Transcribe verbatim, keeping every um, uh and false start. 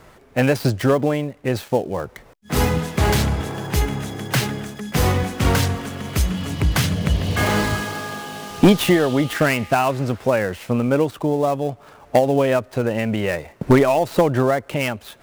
And this is Dribbling is Footwork. Each year we train thousands of players from the middle school level all the way up to the N B A. We also direct camps